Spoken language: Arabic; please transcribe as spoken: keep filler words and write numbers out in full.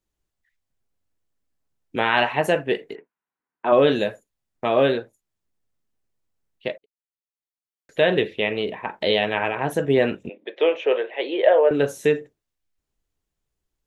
ما على حسب. اقول لك هقول لك يختلف يعني ح- يعني على حسب هي بتنشر الحقيقة ولا الصدق.